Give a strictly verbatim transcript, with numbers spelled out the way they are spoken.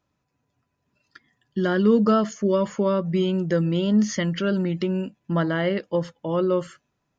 Laluga Fuafua being the main central meeting Malay of all of